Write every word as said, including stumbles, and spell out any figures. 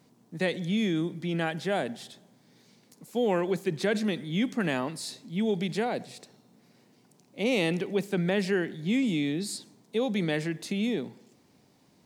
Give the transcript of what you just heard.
that you be not judged. For with the judgment you pronounce, you will be judged. And with the measure you use, it will be measured to you.